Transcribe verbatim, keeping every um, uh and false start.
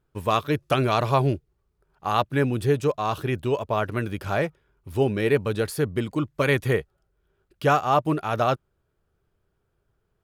واقعی تنگ آ رہا ہوں! آپ نے مجھے جو آخری دو اپارٹمنٹ دکھائے وہ میرے بجٹ سے بالکل پرے تھے۔ کیا آپ ان اعداد